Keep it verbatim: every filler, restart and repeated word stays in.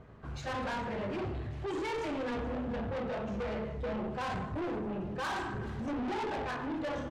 Estamos lá preventivos. Os entes da ponta de um caso público, um caso, de muita carta,